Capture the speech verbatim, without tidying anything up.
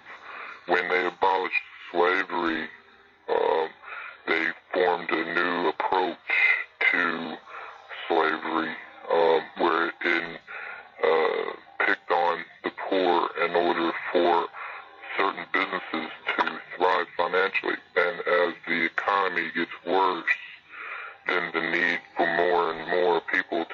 when they abolished slavery, um, they formed a new approach to slavery, um, where it uh, picked on the poor in order for certain businesses to thrive financially. And as the economy gets worse, then the need for more and more people